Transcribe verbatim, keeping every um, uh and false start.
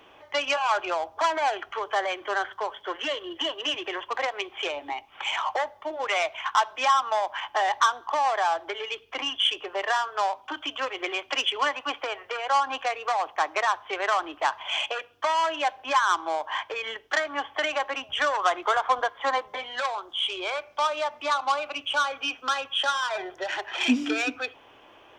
Io odio, qual è il tuo talento nascosto? Vieni, vieni, vieni che lo scopriamo insieme. Oppure abbiamo eh, ancora delle lettrici che verranno tutti i giorni, delle lettrici, una di queste è Veronica Rivolta, grazie Veronica. E poi abbiamo il premio Strega per i giovani con la Fondazione Bellonci, e poi abbiamo Every Child is My Child, che è questo